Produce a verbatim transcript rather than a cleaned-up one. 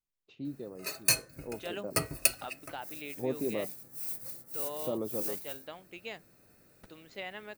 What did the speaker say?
ठीक है भाई, ठीक है, ओके चलो। अब काफी लेट भी हो गया है, तो चलो, चलो। मैं चलता हूँ, ठीक है। तुमसे है ना मैं